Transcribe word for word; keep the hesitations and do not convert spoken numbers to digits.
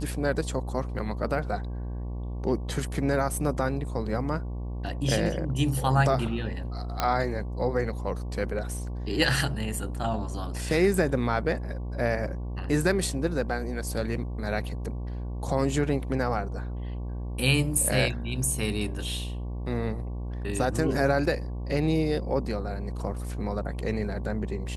filmlerde çok korkmuyorum o kadar da. Bu Türk filmleri aslında dandik oluyor ama Ya, işin e, içine din falan da giriyor ya. aynen o beni korkutuyor biraz. Ya neyse tamam o zaman. Şey izledim abi. E, izlemişsindir de ben yine söyleyeyim, merak ettim. Conjuring mi ne vardı? En E, sevdiğim seridir. hmm. Ee, Zaten bu herhalde en iyi o diyorlar, hani korku filmi olarak en iyilerden biriymiş.